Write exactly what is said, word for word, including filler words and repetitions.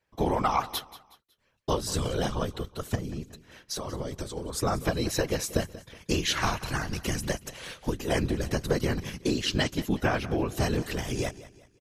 Koronát! Azzal lehajtotta fejét, szarvait az oroszlán felé szegezte, és hátrálni kezdett, hogy lendületet vegyen, és nekifutásból felöklelje.